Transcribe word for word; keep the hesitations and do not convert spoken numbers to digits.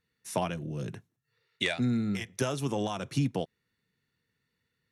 thought it would. Yeah. Mm. It does with a lot of people.